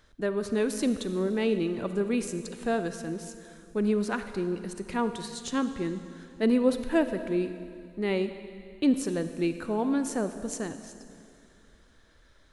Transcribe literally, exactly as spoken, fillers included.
There was no symptom remaining of the recent effervescence when he was acting as the Countess's champion, and he was perfectly, nay, insolently calm and self-possessed.